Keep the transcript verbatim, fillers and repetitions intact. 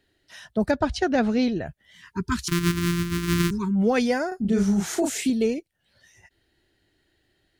Donc à partir d'avril, à partir de moyen de vous faufiler